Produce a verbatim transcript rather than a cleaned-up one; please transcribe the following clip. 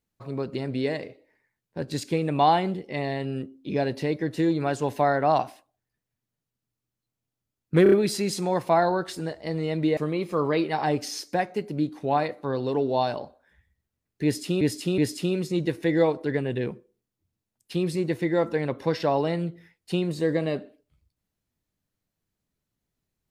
talking about the N B A. That just came to mind, and you got a take or two, you might as well fire it off. Maybe we see some more fireworks in the in the N B A. For me, for right now, I expect it to be quiet for a little while because teams, because teams, because teams need to figure out what they're going to do. Teams need to figure out if they're going to push all in. Teams, they're going to